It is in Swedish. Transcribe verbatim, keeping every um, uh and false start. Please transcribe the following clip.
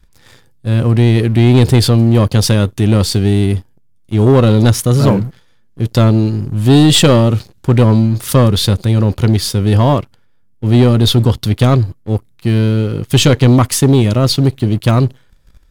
Eh, och det, det är ingenting som jag kan säga att det löser vi i år eller nästa säsong. Mm. Utan vi kör på de förutsättningar och de premisser vi har. Och vi gör det så gott vi kan. Och eh, försöker maximera så mycket vi kan.